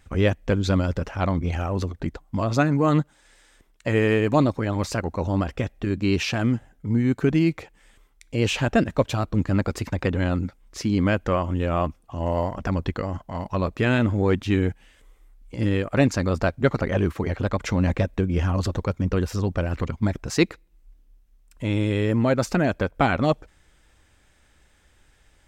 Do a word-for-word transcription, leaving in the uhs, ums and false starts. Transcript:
a jettel üzemeltet három G hálózatot itt hazánkban. Vannak olyan országok, ahol már kettő G sem működik, és hát ennek kapcsán adtunk ennek a cikknek egy olyan címet, a, a, a, a tematika alapján, hogy a rendszergazdák gyakorlatilag elő fogják lekapcsolni a kettő G hálózatokat, mint ahogy ezt az operátorok megteszik. É, majd aztán eltett pár nap,